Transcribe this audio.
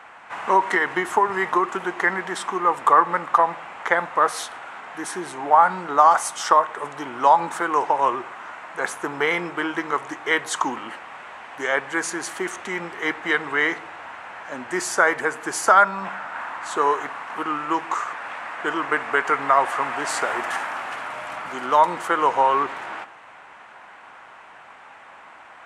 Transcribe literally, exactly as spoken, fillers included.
Okay, before we go to the Kennedy School of Government campus, this is one last shot of the Longfellow Hall. That's the main building of the Ed School. The address is fifteen Appian Way, and this side has the sun, so it will look a little bit better now from this side. The Longfellow Hall.